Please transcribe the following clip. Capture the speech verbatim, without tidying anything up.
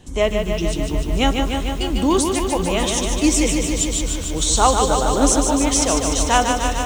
Critério de desenvolvimento, indústria, comércio e serviços. O saldo da balança comercial do Estado